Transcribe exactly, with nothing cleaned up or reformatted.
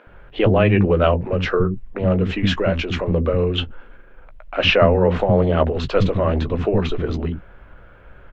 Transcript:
He alighted without much hurt, beyond a few scratches from the bows, a shower of falling apples testifying to the force of his leap.